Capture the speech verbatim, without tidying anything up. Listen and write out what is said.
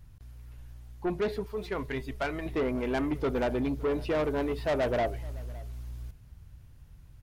Cumple su función principalmente en el ámbito de la delincuencia organizada grave.